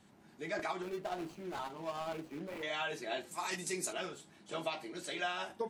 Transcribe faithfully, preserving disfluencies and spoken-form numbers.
你而家搞咗呢單，你輸硬啦喎！你選咩嘢啊？你成日花啲精神喺度上法庭都死啦！都